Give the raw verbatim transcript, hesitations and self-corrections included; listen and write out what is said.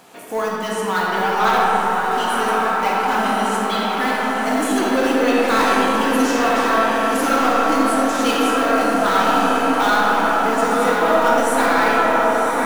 for this line. There are a lot of pieces that come in this snake print, and this is a really great pattern. It keeps the short short. It's sort of a pencil shaped sort of design. Um, there's a zipper on the side.